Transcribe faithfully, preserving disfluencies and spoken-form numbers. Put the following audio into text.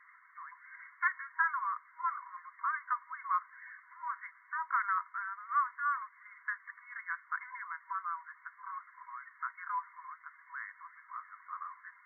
Täytyy sanoa, on ollut aika huima vuosi takana. Mä oon saanut siis tästä kirjasta enemmän palautetta kuin Roskuloista, ja Roskuloista tulee tosi paljon palautetta.